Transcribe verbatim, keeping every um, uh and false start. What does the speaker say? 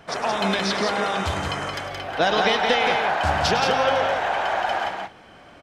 On this ground, that'll get there. Joe